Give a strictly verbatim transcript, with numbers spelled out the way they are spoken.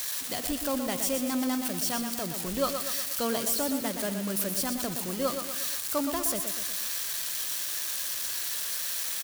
đã thi công đạt trên năm mươi lăm phần trăm tổng khối lượng, cầu Lại Xuân đạt gần mười phần trăm tổng khối lượng. Công tác giải